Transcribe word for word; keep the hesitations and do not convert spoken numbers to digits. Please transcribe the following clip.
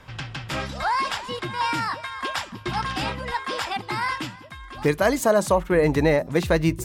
तिरतालीस साला software engineer Vishwajeet